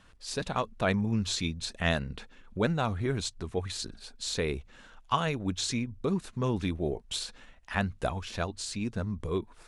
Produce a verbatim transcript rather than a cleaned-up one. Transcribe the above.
Set out thy moon seeds, and, when thou hearest the voices, say, I would see both mouldy warps, and thou shalt see them both.